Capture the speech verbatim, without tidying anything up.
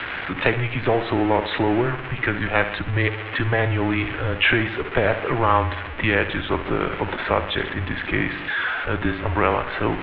The technique is also a lot slower because you have to ma to manually uh, trace a path around the edges of the of the subject, in this case uh, this umbrella. So